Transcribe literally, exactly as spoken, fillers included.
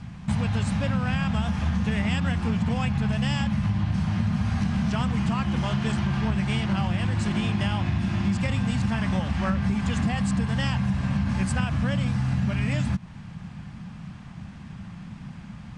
With the spinorama to Henrik, who's going to the net. John, we talked about this before the game, how Henrik Sedin now, he's getting these kind of goals where he just heads to the net. It's not pretty, but it is